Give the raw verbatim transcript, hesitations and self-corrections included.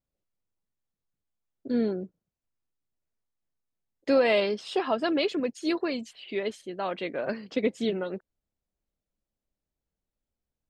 嗯。对，是好像没什么机会学习到这个这个技能。